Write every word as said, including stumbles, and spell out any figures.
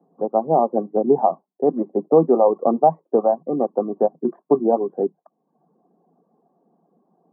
väga hea asendada liha. Tervislik toidulaud on vähktõve ennetamise üks põhialuseid.